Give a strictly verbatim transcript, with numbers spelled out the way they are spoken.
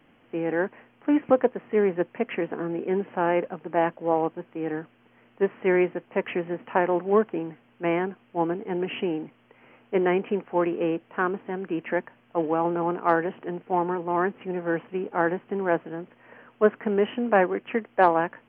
theater, please look at the series of pictures on the inside of the back wall of the theater. This series of pictures is titled Working, Man, Woman, and Machine. In nineteen forty-eight, Thomas M. Dietrich, a well-known artist and former Lawrence University artist in residence, was commissioned by Richard Belloc